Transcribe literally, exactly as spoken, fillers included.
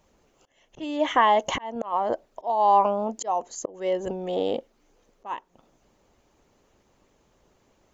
He had carried on jobs with me, but